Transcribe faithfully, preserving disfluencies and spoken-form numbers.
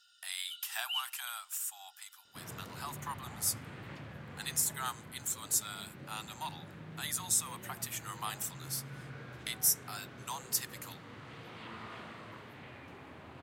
a care worker for people with mental health problems, an Instagram influencer and a model. Uh, he's also a practitioner of mindfulness. It's a non-typical